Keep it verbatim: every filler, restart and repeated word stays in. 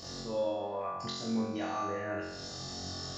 la corsa al mondiale.